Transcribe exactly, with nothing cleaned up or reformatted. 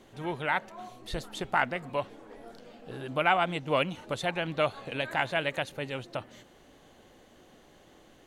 dwóch lat przez przypadek, bo bolała mnie dłoń. Poszedłem do lekarza, lekarz powiedział, że to